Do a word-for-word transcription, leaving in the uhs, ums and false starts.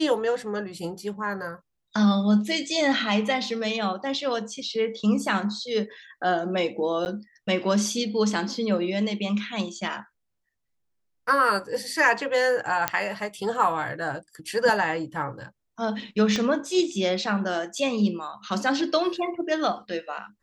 有没有什么旅行计划呢？嗯，呃我最近还暂时没有，但是我其实挺想去呃美国美国西部，想去纽约那边看一下。啊，是啊，这边呃还还挺好玩儿的，可值得来一趟的。呃，有什么季节上的建议吗？好像是冬天特别冷，对吧？